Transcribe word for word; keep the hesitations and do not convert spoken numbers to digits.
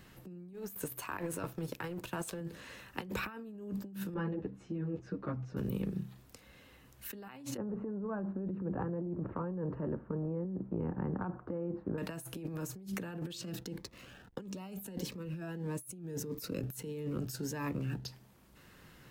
News des Tages auf mich einprasseln, ein paar Minuten für meine Beziehung zu Gott zu nehmen. Vielleicht ein bisschen so, als würde ich mit einer lieben Freundin telefonieren, ihr ein Update über das geben, was mich gerade beschäftigt und gleichzeitig mal hören, was sie mir so zu erzählen und zu sagen hat.